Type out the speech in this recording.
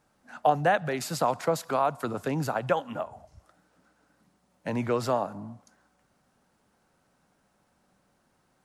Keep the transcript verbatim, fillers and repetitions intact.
On that basis, I'll trust God for the things I don't know. And he goes on.